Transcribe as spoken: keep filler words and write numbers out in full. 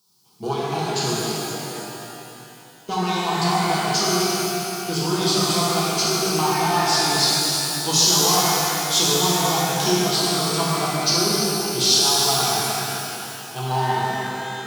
Boy, you want the truth. Don't really want to talk about the truth, because we're going to start talking about the truth, and my fallacies will show up. So the one that I can keep us from talking about the truth is shout loud and longer.